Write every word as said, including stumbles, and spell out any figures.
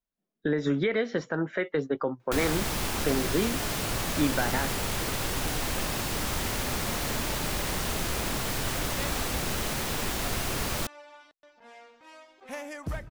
Les ulleres estan fetes de components senzills i barats.